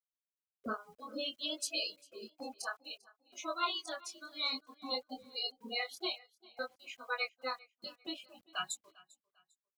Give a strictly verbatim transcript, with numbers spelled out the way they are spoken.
ক্লান্ত হয়ে গিয়েছে, খুব চাপে, সবাই চাচ্ছিল যে কোথাও একটা ঘুরে ঘুরে আসতে, সবার একটা রিফ্রেশমেন্ট কাজ করে।